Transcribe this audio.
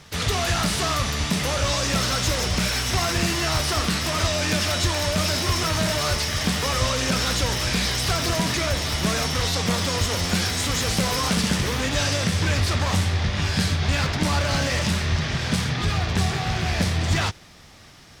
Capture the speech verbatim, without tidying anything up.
Кто я сам? Порой я хочу поменяться, порой я хочу, это трудно назвать. Порой я хочу стать рукой, но я просто продолжу существовать. У меня нет принципов, нет морали.